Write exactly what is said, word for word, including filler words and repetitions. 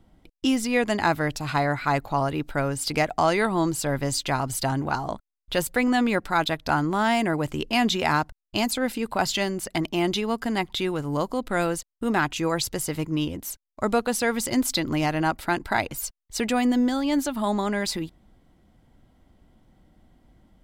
Easier than ever to hire high-quality pros to get all your home service jobs done well. Just bring them your project online or with the Angie app, answer a few questions, and Angie will connect you with local pros who match your specific needs. Or book a service instantly at an upfront price. So join the millions of homeowners who